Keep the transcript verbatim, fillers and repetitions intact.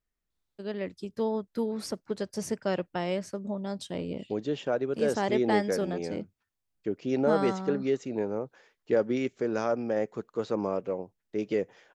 अगर लड़की तो तू सब कुछ अच्छे से कर पाए, सब होना चाहिए। मुझे शादी पता ये है सारे इसलिए नहीं प्लान्स होना करनी है, चाहिए। क्योंकि ना बेसिकली हाँ। ये सीन है ना कि अभी फिलहाल मैं खुद को संभाल रहा हूँ, ठीक है।